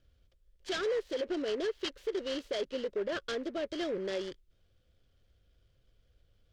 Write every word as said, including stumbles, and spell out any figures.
చాలా సులభమైన fixed wheel సైకిళ్లు కూడా అందుబాటులో ఉన్నాయి.